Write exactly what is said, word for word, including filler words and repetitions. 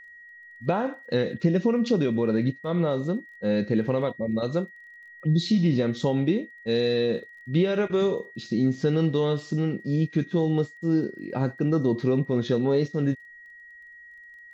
Ben e, telefonum çalıyor bu arada. Gitmem lazım. E, telefona bakmam lazım. Bir şey diyeceğim son bir. E, bir ara bu işte insanın doğasının iyi kötü olması hakkında da oturalım konuşalım. O en son